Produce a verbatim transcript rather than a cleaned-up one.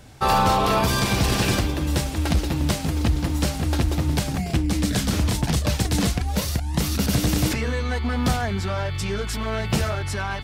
Feeling like my mind's wiped. You look more like your type.